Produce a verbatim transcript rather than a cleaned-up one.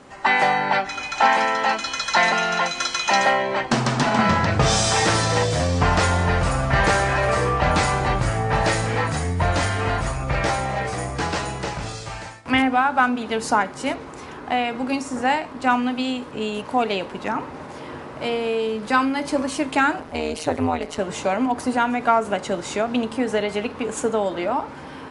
Merhaba, ben Bildir Saatçi. Bugün size camlı bir kolye yapacağım. Camla çalışırken şalimo ile çalışıyorum. Oksijen ve gazla çalışıyor. bin iki yüz derecelik bir ısıda oluyor.